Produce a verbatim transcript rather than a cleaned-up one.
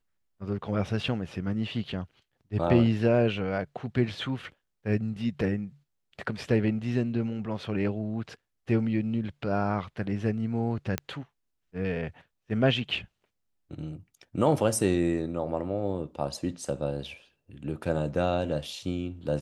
dans d'autres conversations, mais c'est magnifique, hein. Des Ouais, ouais. paysages euh, à couper le souffle. T'as une, di- t'as une- C'est comme si tu avais une dizaine de Mont Blanc sur les routes. T'es au milieu de nulle part. T'as les animaux, t'as tout. C'est c'est magique. Hmm. Non, en vrai, c'est normalement, euh, par la suite, ça va. je- Le Canada, la Chine,